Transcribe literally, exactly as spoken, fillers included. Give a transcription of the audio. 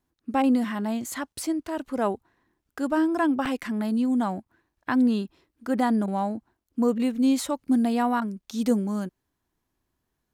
बायनो हानाय साबसिन तारफोराव गोबां रां बाहायखांनायनि उनाव आंनि गोदान न'आव मोब्लिबनि शक मोननायाव आं गिदोंमोन।